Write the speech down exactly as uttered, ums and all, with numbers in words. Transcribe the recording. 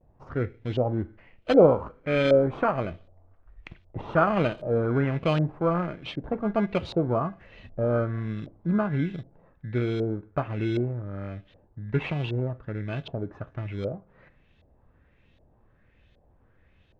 aujourd'hui. Alors, euh, Charles. Charles, euh, oui, encore une fois, je suis très content de te recevoir. Euh, il m'arrive de parler, euh, d'échanger après les matchs avec certains joueurs.